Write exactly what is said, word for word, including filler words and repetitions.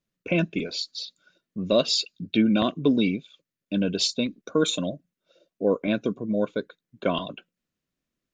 Pantheists thus do not believe in a distinct personal or anthropomorphic God.